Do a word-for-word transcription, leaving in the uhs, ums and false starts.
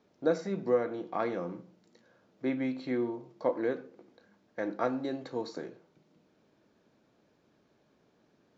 Nasi Briyani Ayam, B B Q Cockle and Onion Thosai